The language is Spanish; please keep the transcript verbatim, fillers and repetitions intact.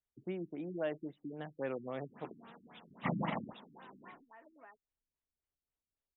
Sí, sí, iba a decir China, pero no es por...